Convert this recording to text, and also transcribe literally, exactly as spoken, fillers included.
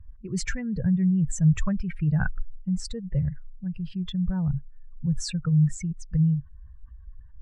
It was trimmed underneath some twenty feet up and stood there like a huge umbrella, with circling seats beneath.